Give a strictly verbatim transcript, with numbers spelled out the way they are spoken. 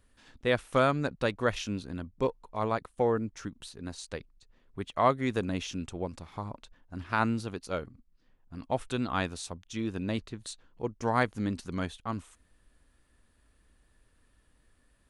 They affirm that digressions in a book are like foreign troops in a state, which argue the nation to want a heart and hands of its own, and often either subdue the natives or drive them into the most unf-